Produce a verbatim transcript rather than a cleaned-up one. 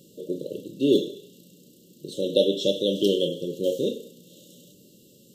that we're going to do. Just want to double check that I'm doing everything correctly.